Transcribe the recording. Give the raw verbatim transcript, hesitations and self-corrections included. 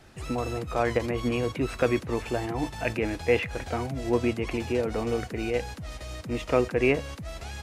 इस मोड में car damage नहीं होती, उसका भी प्रूफ लाया हूँ, आगे मैं पेश करता हूँ, वो भी देख लीजिए और डाउनलोड करिए, इंस्टॉल करिए।